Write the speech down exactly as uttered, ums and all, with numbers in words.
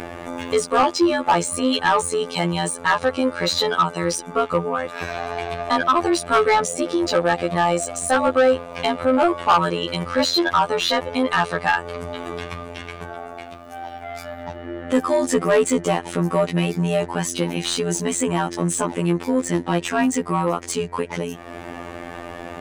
is brought to you by C L C Kenya's African Christian Authors Book Award, an authors program seeking to recognize, celebrate, and promote quality in Christian authorship in Africa. The call to greater depth from God made Neo question if she was missing out on something important by trying to grow up too quickly.